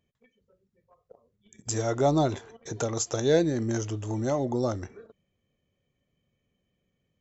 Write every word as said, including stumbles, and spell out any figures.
диагональ это расстояние между двумя углами